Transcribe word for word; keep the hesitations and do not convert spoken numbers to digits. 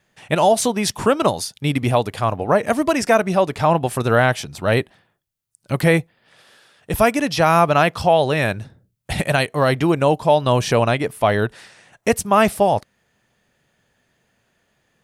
And also these criminals need to be held accountable, right? Everybody's got to be held accountable for their actions, right? Okay. If I get a job and I call in and I, or I do a no call, no show and I get fired, it's my fault.